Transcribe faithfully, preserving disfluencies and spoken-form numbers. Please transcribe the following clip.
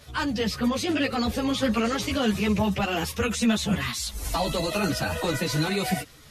Antes, como siempre, conocemos el pronóstico del tiempo para las próximas horas. Autogotransa, concesionario oficial.